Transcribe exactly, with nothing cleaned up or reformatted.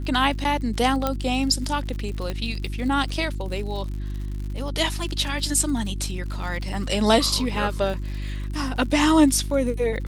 an iPad and download games and talk to people. If you if you're not careful, they will they will definitely be charging some money to your card, and, unless you have a a balance for their